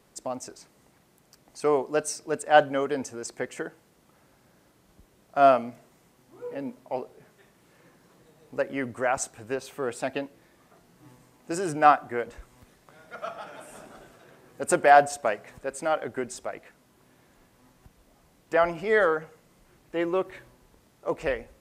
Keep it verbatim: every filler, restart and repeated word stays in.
responses. So let's, let's add Node into this picture. Um, and I'll let you grasp this for a second. This is not good. That's a bad spike. That's not a good spike. Down here, they look okay.